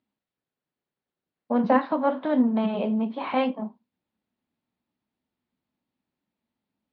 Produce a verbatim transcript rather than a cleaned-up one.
وأنتِ عارفة برضه إن إن في حاجة